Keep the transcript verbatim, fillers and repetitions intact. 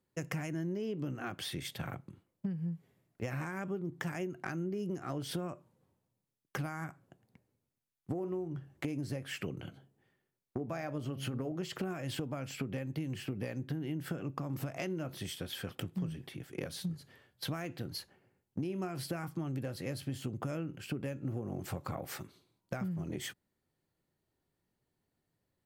wir keine Nebenabsicht haben. Mhm. Wir haben kein Anliegen außer, klar, Wohnung gegen sechs Stunden. Wobei aber soziologisch klar ist, sobald Studentinnen und Studenten in Viertel kommen, verändert sich das Viertel positiv, erstens. Zweitens, niemals darf man wie das Erzbistum Köln Studentenwohnungen verkaufen. Darf mhm. man nicht.